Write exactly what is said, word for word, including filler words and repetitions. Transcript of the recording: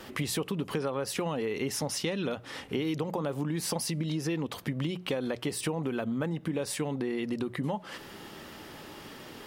puis surtout de préservation est essentielle. Et donc on a voulu sensibiliser notre public à la question de la manipulation des, des documents.